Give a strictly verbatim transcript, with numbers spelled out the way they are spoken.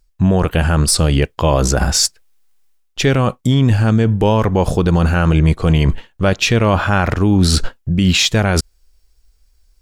مرغ همسایه قاز است. چرا این همه بار با خودمان حمل می کنیم و چرا هر روز بیشتر از